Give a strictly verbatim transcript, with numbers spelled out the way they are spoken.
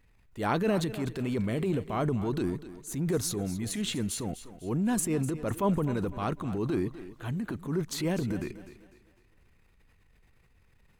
தியாகராஜ கீர்த்தனைய மேடையில பாடும்போது சிங்கர்ஸும் மியூசிஷியன்ஸும் ஒன்னா சேர்ந்து பெர்ஃபார்ம் பண்ணுனத பார்க்கும்போது கண்ணுக்கு குளிர்ச்சியா இருந்தது.